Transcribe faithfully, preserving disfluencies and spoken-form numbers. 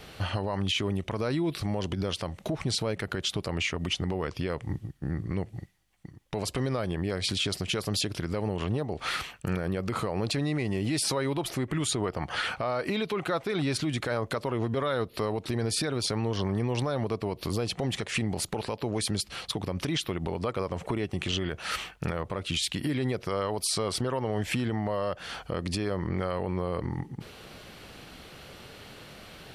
вам ничего не продают, может быть, даже там кухня своя какая-то, что там еще обычно бывает. Я, ну, по воспоминаниям, я, если честно, в частном секторе давно уже не был, не отдыхал, но, тем не менее, есть свои удобства и плюсы в этом. Или только отель, есть люди, которые выбирают вот именно сервис, им нужен, не нужна им вот это вот, знаете, помните, как фильм был «Спортлото» восемьдесят, сколько там, три, что ли, было, да, когда там в Курятнике жили практически, или нет, вот с, с Мироновым фильм, где он...